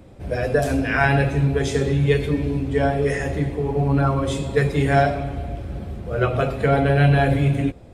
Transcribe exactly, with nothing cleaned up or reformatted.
بعد أن عانت البشرية من جائحة كورونا وشدتها، ولقد كان لنا في تلك